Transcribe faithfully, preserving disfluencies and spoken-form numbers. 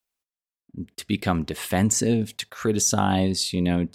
to become defensive, to criticize, you know,